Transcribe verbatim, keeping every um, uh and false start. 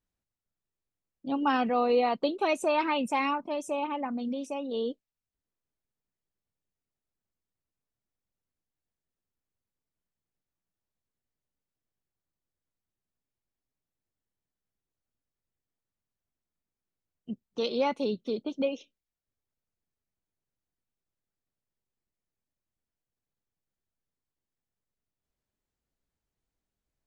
Nhưng mà rồi à, tính thuê xe hay sao, thuê xe hay là mình đi xe gì? Chị á, thì chị thích đi.